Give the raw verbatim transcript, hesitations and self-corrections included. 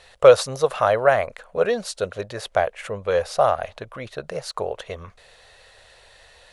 Persons of high rank were instantly dispatched from Versailles to greet and escort him.